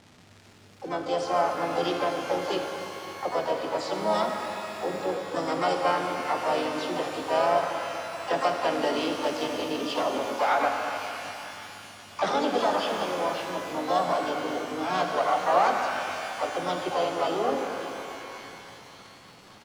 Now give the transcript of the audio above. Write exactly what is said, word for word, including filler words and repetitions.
senantiasa memberikan taufik kepada kita semua untuk mengamalkan apa yang sudah kita dapatkan dari kajian ini insyaallah taala. Akhwani billah rahimani wa rahimakumullah ayyuhal ummahat wal akhawat. Pertemuan kita yang lalu